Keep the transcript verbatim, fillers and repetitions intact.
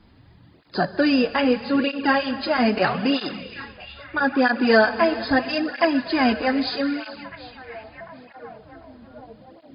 绝对爱主人家才会料理，嘛定着爱传因爱才会点心。